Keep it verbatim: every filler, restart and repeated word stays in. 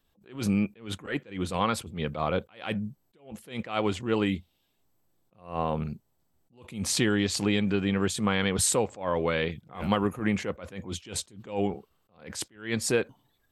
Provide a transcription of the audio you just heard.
it was it was great that he was honest with me about it. I, I don't think I was really um, looking seriously into the University of Miami. It was so far away. Um, yeah. My recruiting trip, I think, was just to go uh, experience it.